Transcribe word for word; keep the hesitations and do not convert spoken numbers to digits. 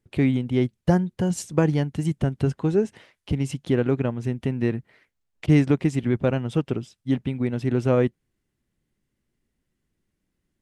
que hoy en día hay tantas variantes y tantas cosas que ni siquiera logramos entender qué es lo que sirve para nosotros. Y el pingüino sí lo sabe.